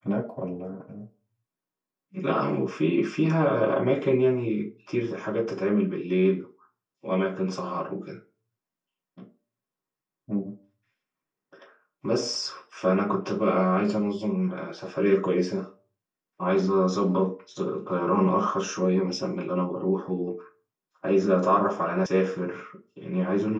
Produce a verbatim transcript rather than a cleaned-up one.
هناك ولا؟ لا، وفي فيها أماكن يعني كتير، حاجات تتعمل بالليل وأماكن سهر وكده. مم. بس فأنا كنت بقى عايز أنظم آه، سفرية كويسة. عايز أظبط طيران أرخص شوية مثلا من اللي أنا بروحه. عايز أتعرف على ناس، أسافر يعني، عايز